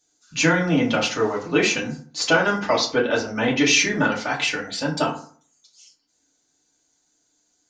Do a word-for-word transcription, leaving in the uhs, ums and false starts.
During the Industrial Revolution, Stoneham prospered as a major shoe manufacturing centre.